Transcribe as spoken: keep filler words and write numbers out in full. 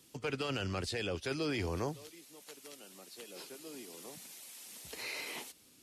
No perdonan, Marcela, usted lo dijo, ¿no? Los Tories no perdonan, Marcela, usted lo dijo, ¿no?